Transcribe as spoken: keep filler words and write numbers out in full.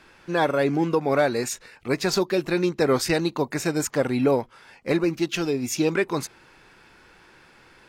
Raimundo Morales rechazó que el tren interoceánico que se descarriló el veintiocho de diciembre con